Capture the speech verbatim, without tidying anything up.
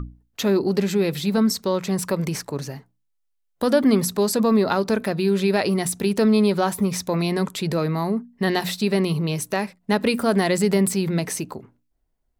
čo ju udržuje v živom spoločenskom diskurze. Podobným spôsobom ju autorka využíva i na sprítomnenie vlastných spomienok či dojmov na navštívených miestach, napríklad na rezidencii v Mexiku.